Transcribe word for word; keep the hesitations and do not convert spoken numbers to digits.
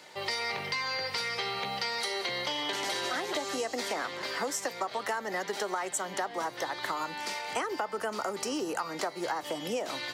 Evankamp, host of Bubblegum and Other Delights on Dublab dot com and Bubblegum O D on W F M U.